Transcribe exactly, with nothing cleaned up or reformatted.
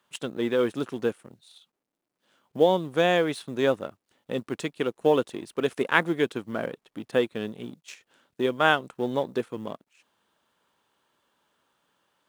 Unfortunately, there is little difference. One varies from the other in particular qualities, but if the aggregate of merit be taken in each, the amount will not differ much.